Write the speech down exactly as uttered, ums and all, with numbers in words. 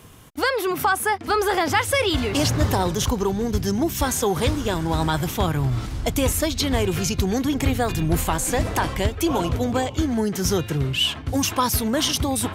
Vamos, Mufasa, vamos arranjar sarilhos. Este Natal descubra o mundo de Mufasa o Rei Leão no Almada Fórum. Até seis de janeiro visite o mundo incrível de Mufasa, Taka, Timão e Pumba e muitos outros. Um espaço majestoso